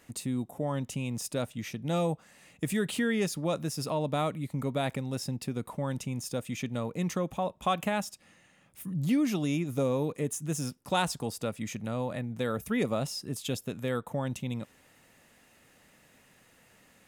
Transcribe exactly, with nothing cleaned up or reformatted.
to quarantine stuff you should know. If you're curious what this is all about, you can go back and listen to the Quarantine Stuff You Should Know intro po- podcast. Usually, though, it's this is classical stuff you should know, and there are three of us. It's just that they're quarantining.